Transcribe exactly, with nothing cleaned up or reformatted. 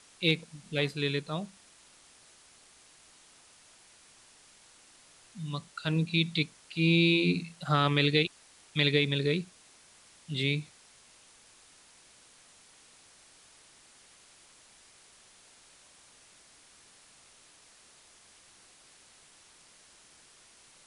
एक स्लाइस ले लेता हूँ। मक्खन की टिक्की, हाँ मिल गई मिल गई मिल गई जी।